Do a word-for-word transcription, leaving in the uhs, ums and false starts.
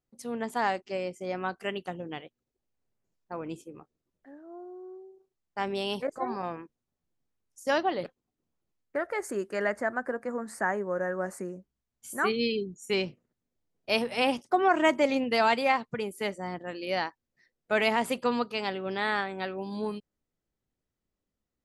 Es una saga que se llama Crónicas Lunares. Está buenísima. Ah, También es ¿ese? como... ¿Se oye cuál es? Creo que sí, que la chama creo que es un cyborg o algo así. ¿No? Sí, sí. Es, es como retelling de varias princesas en realidad. Pero es así como que en alguna, en algún mundo